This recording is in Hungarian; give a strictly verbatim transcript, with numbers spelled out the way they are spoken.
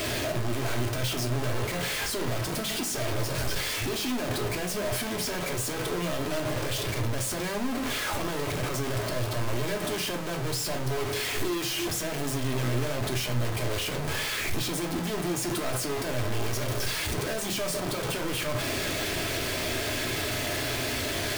a világítás az a művelőket, szolgáltatás kiszervezett. És innentől kezdve a Philips elkezdett olyan lámpatesteket beszerelni, amelyeknek az élettartalma jelentősebben hosszabb volt, és a szervizigénye meg jelentősebben kevesebb. És ez egy win-win szituációt eredményezett. Ez is azt mutatja, hogyha